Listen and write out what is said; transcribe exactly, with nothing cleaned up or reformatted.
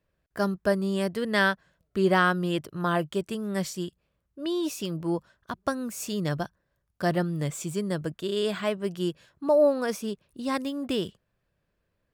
Company ꯑꯗꯨꯅ ꯄꯤꯔꯥꯃꯤꯗ marketing ꯑꯁꯤ ꯃꯤꯁꯤꯡꯕꯨ ꯑꯄꯪ ꯁꯤꯅꯕ ꯀꯔꯝꯅ ꯁꯤꯖꯤꯟꯅꯕꯒꯦ ꯍꯥꯏꯕꯒꯤ ꯃꯑꯣꯡ ꯑꯁꯤ ꯌꯥꯅꯤꯡꯗꯦ ꯫